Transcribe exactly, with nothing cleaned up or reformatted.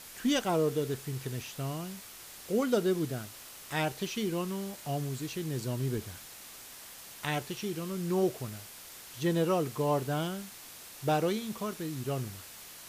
توی قرارداد فینکلشتاین قول داده بودن ارتش ایران رو آموزش نظامی بدن، ارتش ایران رو نو کنن. ژنرال گاردن برای این کار به ایران اومد.